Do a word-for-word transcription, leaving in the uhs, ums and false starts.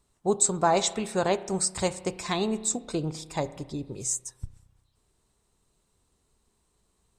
wo zum Beispiel für Rettungskräfte keine Zugänglichkeit gegeben ist.